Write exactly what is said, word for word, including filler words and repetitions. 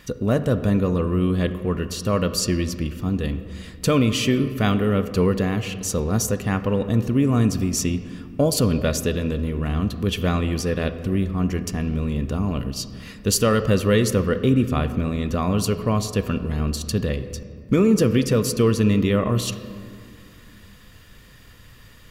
led the Bengaluru-headquartered startup Series B funding. Tony Xu, founder of DoorDash, Celesta Capital, and Three Lines V C, also invested in the new round, which values it at three hundred ten million dollars. The startup has raised over eighty-five million dollars across different rounds to date. Millions of retail stores in India are